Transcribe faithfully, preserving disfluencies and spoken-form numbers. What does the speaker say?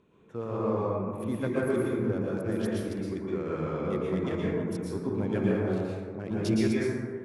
то иногда знаешь, что-нибудь необходимое. Тут, наверное, интерес